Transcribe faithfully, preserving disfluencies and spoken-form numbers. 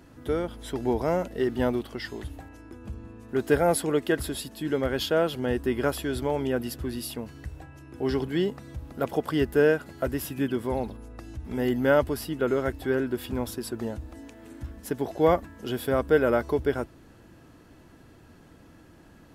sur Beaurain et bien d'autres choses. Le terrain sur lequel se situe le maraîchage m'a été gracieusement mis à disposition. Aujourd'hui, la propriétaire a décidé de vendre, mais il m'est impossible à l'heure actuelle de financer ce bien. C'est pourquoi j'ai fait appel à la coopérative.